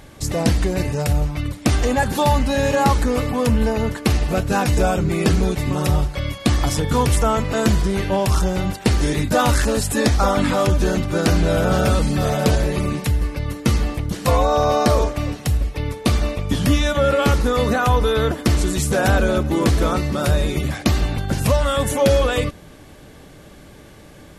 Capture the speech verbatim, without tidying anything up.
Elke dag en ek wonder elke oomblik wat ek daarmee moet maak. As ek opstaan in die oggend, deur die dag is dit aanhoudend binne my. Oh, die lewe raak nou helder, soos die sterre bokant my. Ek wil nou voluit